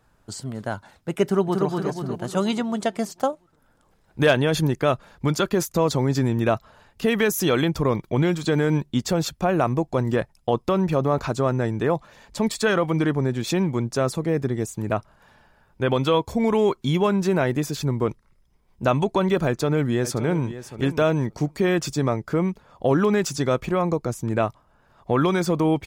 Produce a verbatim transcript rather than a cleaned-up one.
좋습니다. 몇 개 들어보도록, 들어보도록 하겠습니다. 정희진 문자캐스터. 네, 안녕하십니까. 문자캐스터 정희진입니다. 케이비에스 열린토론, 오늘 주제는 이천십팔 남북관계 어떤 변화 가져왔나인데요. 청취자 여러분들이 보내주신 문자 소개해드리겠습니다. 네, 먼저 콩으로 이원진 아이디 쓰시는 분. 남북관계 발전을 위해서는, 발전을 위해서는 일단 국회의 지지만큼 언론의 지지가 필요한 것 같습니다. 언론에서도